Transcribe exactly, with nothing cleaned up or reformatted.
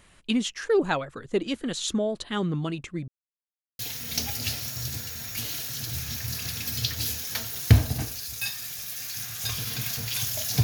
It is true, however, that if in a small town the money to rebuild